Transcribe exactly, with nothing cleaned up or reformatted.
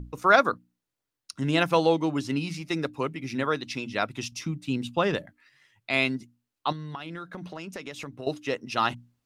forever. And the N F L logo was an easy thing to put because you never had to change it out because two teams play there. And a minor complaint, I guess, from both Jet and Giant